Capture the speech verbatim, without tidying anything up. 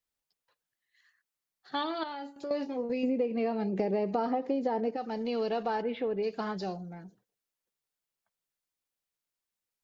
हाँ, आज तो इस मूवीज ही देखने का मन कर रहा है। बाहर कहीं जाने का मन नहीं हो रहा, बारिश हो रही है, कहाँ जाऊं मैं।